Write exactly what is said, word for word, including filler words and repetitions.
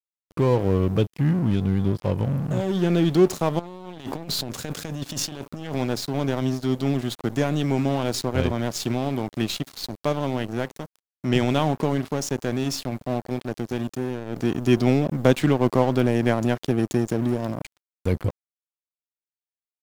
scores euh, battus ou il y en a eu d'autres avant? euh, Il y en a eu d'autres avant. Les comptes sont très très difficiles à tenir. On a souvent des remises de dons jusqu'au dernier moment à la soirée ouais. de remerciement, donc les chiffres ne sont pas vraiment exacts. Mais on a encore une fois cette année, si on prend en compte la totalité euh, des, des dons, battu le record de l'année dernière qui avait été établi à un âge. D'accord.